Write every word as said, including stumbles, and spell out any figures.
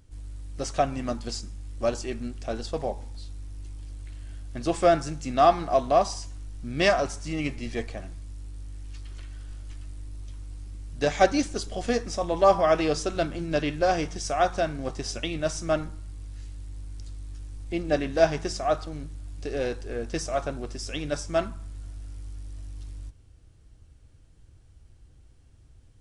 das kann niemand wissen, weil es eben Teil des Verborgenen ist. Insofern sind die Namen Allahs mehr als diejenigen, die wir kennen. Der Hadith des Propheten sallallahu alaihi wasallam, Inna lillahi tis'atan wa tis'in asman, Inna lillahi tis'atan wa tis'in asman,